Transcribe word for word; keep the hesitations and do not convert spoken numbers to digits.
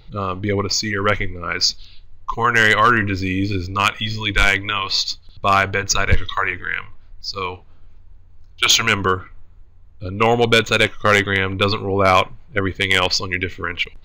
uh, be able to see or recognize. Coronary artery disease is not easily diagnosed by bedside echocardiogram. So just remember, a normal bedside echocardiogram doesn't rule out everything else on your differential.